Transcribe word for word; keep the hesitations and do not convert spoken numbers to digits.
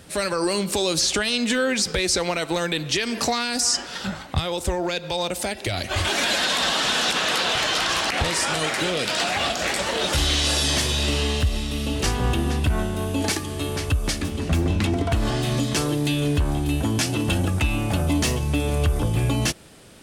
In front of a room full of strangers, based on what I've learned in gym class, I will throw Red Bull at a fat guy. That's no good.